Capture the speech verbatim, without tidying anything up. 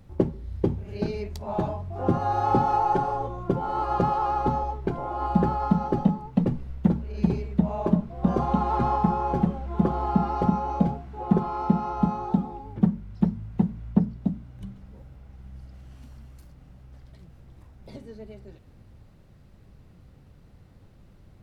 Este sería este.